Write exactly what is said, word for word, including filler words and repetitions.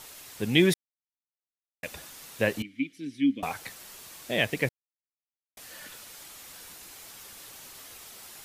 the news that Ivica Zubac, hey, I think I